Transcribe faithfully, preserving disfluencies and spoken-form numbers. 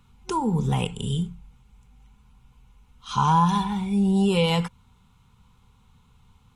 杜磊。寒夜